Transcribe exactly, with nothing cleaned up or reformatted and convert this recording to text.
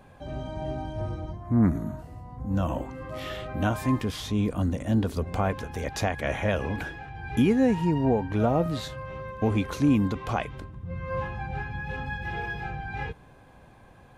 Hmm. No. Nothing to see on the end of the pipe that the attacker held. Either he wore gloves, or he cleaned the pipe.